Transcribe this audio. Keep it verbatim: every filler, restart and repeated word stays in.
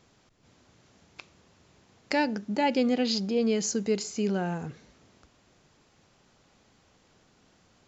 когда день рождения суперсила